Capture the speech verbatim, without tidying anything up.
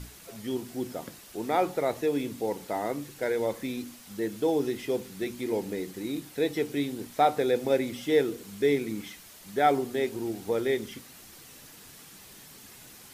Giurcuța. Un alt traseu important, care va fi de douăzeci și opt de kilometri, trece prin satele Mărișel, Beliș, Dealul Negru, Văleni și